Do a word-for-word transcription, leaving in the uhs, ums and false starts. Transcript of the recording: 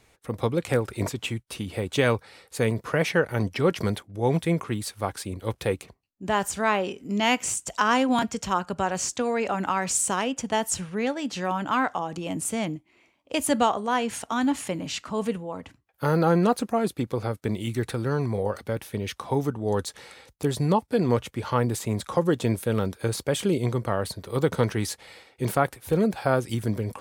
from Public Health Institute T H L, saying pressure and judgment won't increase vaccine uptake. That's right. Next, I want to talk about a story on our site that's really drawn our audience in. It's about life on a Finnish COVID ward. And I'm not surprised people have been eager to learn more about Finnish COVID wards. There's not been much behind-the-scenes coverage in Finland, especially in comparison to other countries. In fact, Finland has even been